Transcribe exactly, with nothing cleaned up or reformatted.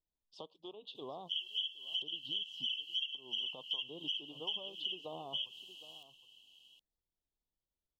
Só que durante lá, ele disse pro, pro capitão dele que ele não vai utilizar a arma.